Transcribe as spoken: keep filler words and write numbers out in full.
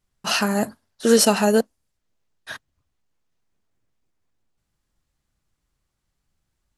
孩，就是小孩的。